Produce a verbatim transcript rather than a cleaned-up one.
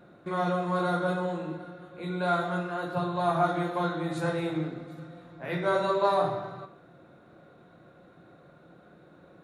مال ولا بنون إلا من أتى الله بقلب سليم. عباد الله،